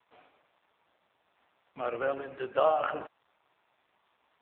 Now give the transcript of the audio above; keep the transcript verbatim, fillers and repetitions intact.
maar wel in de dagen